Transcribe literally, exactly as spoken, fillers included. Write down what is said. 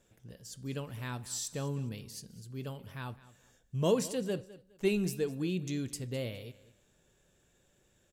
this. We don't have stonemasons. We don't have most of the things that we do today